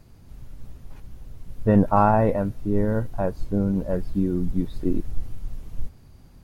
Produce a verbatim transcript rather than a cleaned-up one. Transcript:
Then I am here as soon as you, you see.